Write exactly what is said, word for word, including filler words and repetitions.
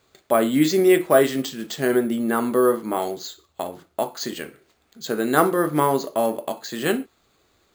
by using the equation to determine the number of moles of oxygen. So the number of moles of oxygen